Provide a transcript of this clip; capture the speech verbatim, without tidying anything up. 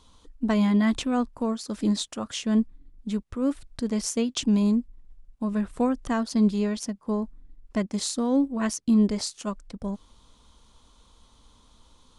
by a natural course of instruction you proved to the sage men over four thousand years ago that the soul was indestructible.